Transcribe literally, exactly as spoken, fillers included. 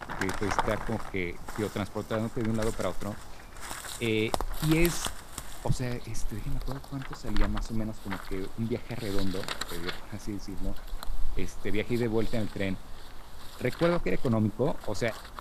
que puede estar como que, digo, transportándote de un lado para otro. Eh, y es, o sea, este, déjenme acuerdo cuánto salía más o menos como que un viaje redondo, así decirlo, este, viaje y de vuelta en el tren. Recuerdo que era económico, o sea,